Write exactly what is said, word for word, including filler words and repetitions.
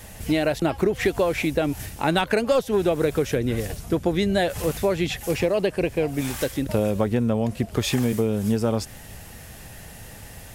Nieraz na krów się kosi tam, a na kręgosłup dobre koszenie jest. Tu powinny otworzyć ośrodek rehabilitacyjny. Te bagienne łąki kosimy, by nie zaraz